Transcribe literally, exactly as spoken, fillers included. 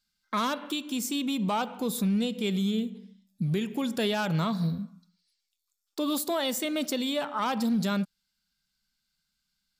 आपकी किसी भी बात को सुनने के लिए बिल्कुल तैयार ना हो। तो दोस्तों ऐसे में चलिए आज हम जानते